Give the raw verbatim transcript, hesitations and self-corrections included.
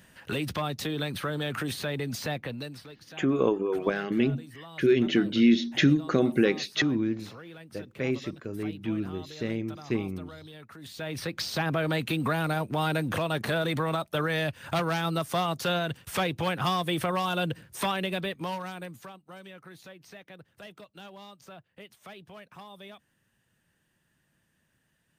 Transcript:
Leads by two lengths, Romeo Crusade in second. Then too overwhelming to introduce two complex tools that basically do the same thing. Romeo Crusade, six Sabo making ground out wide, and Connor Curley brought up the rear around the far turn. Fay Point Harvey for Ireland, finding a bit more out in front. Romeo Crusade second. They've got no answer. It's Fay Point Harvey up.